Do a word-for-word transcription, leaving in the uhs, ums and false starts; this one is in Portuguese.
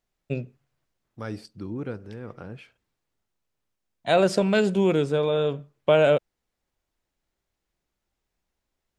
Sim. Mais dura, né? Eu acho. Elas são mais duras, ela para